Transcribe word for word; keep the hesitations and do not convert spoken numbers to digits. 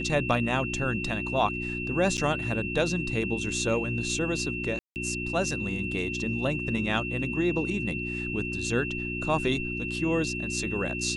It had by now turned ten o'clock. The restaurant had a dozen tables or so, and the service of guests pleasantly engaged in lengthening out an agreeable evening, with dessert, coffee, liqueurs, and cigarettes.